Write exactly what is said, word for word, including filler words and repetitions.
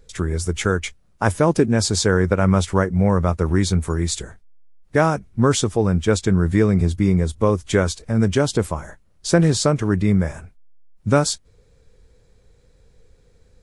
history as the Church, I felt it necessary that I must write more about the reason for Easter. God, merciful and just in revealing His being as both just and the justifier, sent His Son to redeem man. Thus,